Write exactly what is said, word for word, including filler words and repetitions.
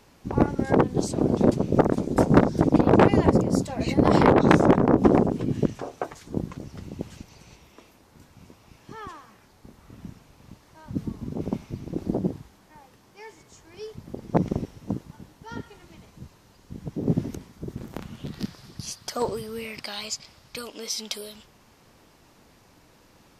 armor and a sword. Okay, let's get started in the house. Ha! Come on. Right, there's a tree. I'll be back in a minute. He's totally weird, guys. Don't listen to him.